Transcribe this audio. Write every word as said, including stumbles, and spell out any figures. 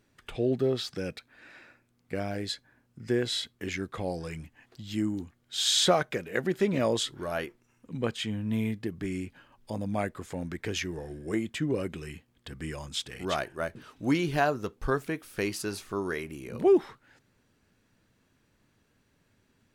told us that, guys, this is your calling. You suck at everything else. Right. But you need to be on the microphone because you are way too ugly to be on stage. Right, right. We have the perfect faces for radio. Woo!